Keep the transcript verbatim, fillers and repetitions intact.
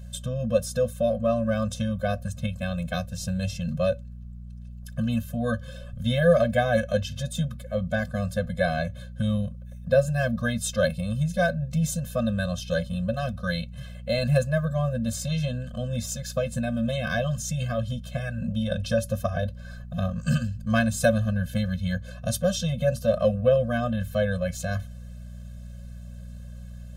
stool, but still fought well in round two, got this takedown and got the submission. But I mean, for Vieira, a guy, a jiu-jitsu background type of guy who doesn't have great striking. He's got decent fundamental striking, but not great, and has never gone the decision, only six fights in M M A. I don't see how he can be a justified um, minus seven hundred favorite here, especially against a, a well-rounded fighter like Safin.